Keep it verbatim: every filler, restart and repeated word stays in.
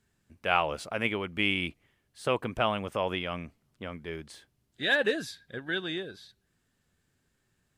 Dallas. I think it would be so compelling with all the young young dudes. Yeah, it is. It really is.